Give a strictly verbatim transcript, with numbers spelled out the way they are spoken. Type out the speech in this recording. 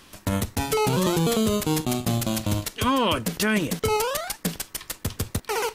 Oh, dang it.